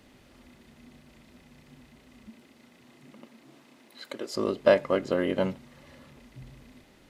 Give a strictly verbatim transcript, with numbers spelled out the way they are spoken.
Just get it so those back legs are even.